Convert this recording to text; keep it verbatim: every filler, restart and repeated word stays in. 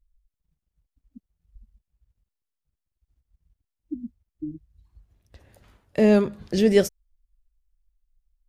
Euh, je veux dire,